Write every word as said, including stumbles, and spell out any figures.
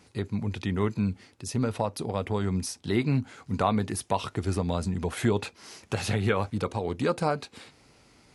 eben unter die Noten des Himmelfahrtsoratoriums legen. Und damit ist Bach gewissermaßen überführt, dass er hier wieder parodiert hat.